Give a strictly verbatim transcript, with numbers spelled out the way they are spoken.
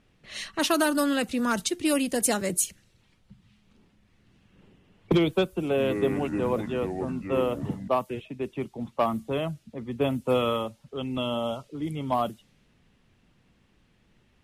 Așadar, domnule primar, ce priorități aveți? Prioritățile de multe ori sunt date și de circumstanțe. Evident, în linii mari,